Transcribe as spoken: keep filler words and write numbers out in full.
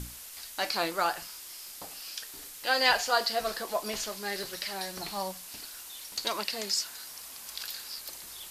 Okay, right. Going outside to have a look at what mess I've made of the car and the hole. Got my keys.